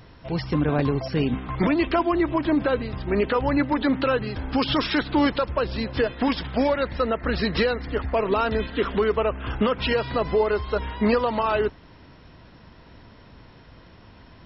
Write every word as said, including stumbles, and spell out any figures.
Пустим революции. Мы никого не будем давить, мы никого не будем травить. Пусть существует оппозиция, пусть борются на президентских, парламентских выборах, но честно борются, не ломают.